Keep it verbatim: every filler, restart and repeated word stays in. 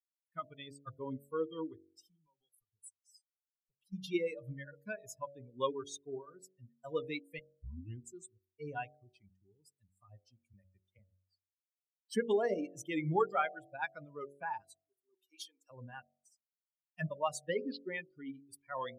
companies are going further with T-Mobile for Business. The P G A of America is helping lower scores and elevate fan experiences with A I coaching tools and five G connected cameras. triple A is getting more drivers back on the road fast with location telematics. And the Las Vegas Grand Prix is powering